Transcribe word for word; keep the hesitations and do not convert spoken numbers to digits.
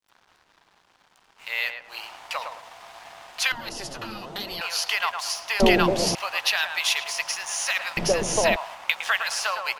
Here we go. Two races to go. Enio skin up, still skin up for the championship. Six and seven, six and seven in front of Sobi.